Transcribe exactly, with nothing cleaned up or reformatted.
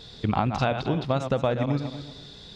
eben antreibt und was dabei die Musik